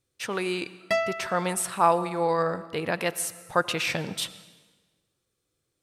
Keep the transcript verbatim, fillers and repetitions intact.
actually determines how your data gets partitioned.